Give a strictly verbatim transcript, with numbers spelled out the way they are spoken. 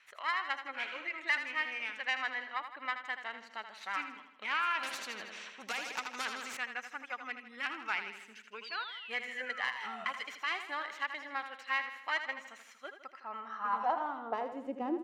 Oh, was man dann so geklappt hat, wenn man den aufgemacht hat, dann stand es da. Ja, das stimmt. Wobei ich auch mal, muss ich sagen, das fand ich auch immer die langweiligsten Sprüche. Ja, diese mit, also ich weiß noch, ich habe mich immer total gefreut, wenn ich das zurückbekommen habe. Weil diese ganz